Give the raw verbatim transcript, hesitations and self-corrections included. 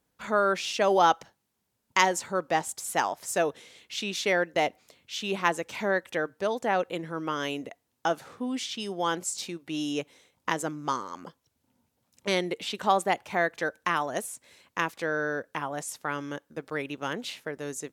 her show up as her best self. So she shared that she has a character built out in her mind of who she wants to be as a mom. And she calls that character Alice, after Alice from the Brady Bunch, for those of